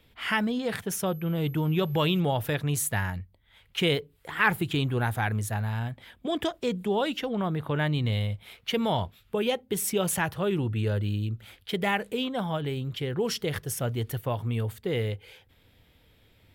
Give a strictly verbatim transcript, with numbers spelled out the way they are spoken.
همه اقتصاددانای دنیا با این موافق نیستن که حرفی که این دو نفر میزنن. منتها ادعایی که اونا میکنن اینه که ما باید به سیاست‌هایی رو بیاریم که در عین حال این که رشد اقتصادی اتفاق میفته